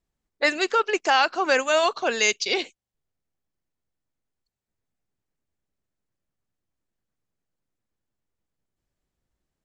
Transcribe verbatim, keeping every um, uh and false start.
Es muy complicado comer huevo con leche.